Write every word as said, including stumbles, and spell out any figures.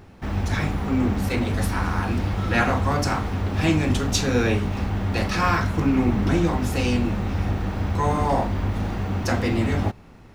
จะให้คุณหนุ่มเซ็นเอกสารแล้วเราก็จะให้เงินชดเชยแต่ถ้าคุณหนุ่มไม่ยอมเซ็นก็จะเป็นในเรื่องของ